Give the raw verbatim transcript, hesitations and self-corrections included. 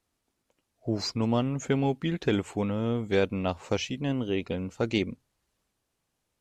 Rufnummern für Mobiltelefone werden nach verschiedenen Regeln vergeben.